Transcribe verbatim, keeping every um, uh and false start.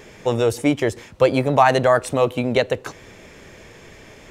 of those features, but you can buy the dark smoke, you can get the